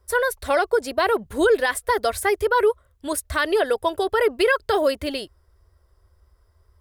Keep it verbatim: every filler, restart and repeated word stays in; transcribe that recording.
ସ୍ଥଳକୁ ଯିବାର ଭୁଲ୍ ରାସ୍ତା ଦର୍ଶାଇଥିବାରୁ ମୁଁ ସ୍ଥାନୀୟ ଲୋକଙ୍କ ଉପରେ ବିରକ୍ତ ହୋଇଥିଲି।